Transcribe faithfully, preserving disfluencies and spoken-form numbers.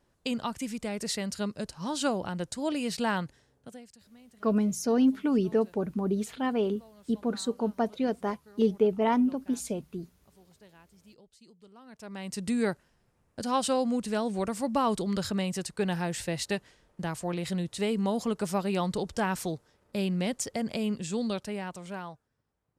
In activiteitencentrum Het Hazo aan de Trolliuslaan. Dat heeft de gemeente... Comenzó influido por Maurice Ravel y por su compatriota Ildebrando Pizzetti. Volgens de raad is die optie op de lange termijn te duur. Het Hazo moet wel worden verbouwd om de gemeente te kunnen huisvesten. Daarvoor liggen nu twee mogelijke varianten op tafel. Eén met en één zonder theaterzaal.